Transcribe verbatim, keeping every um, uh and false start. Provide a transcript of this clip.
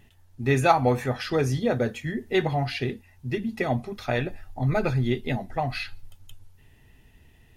Des arbres furent choisis, abattus, ébranchés, débités en poutrelles, en madriers et en planches.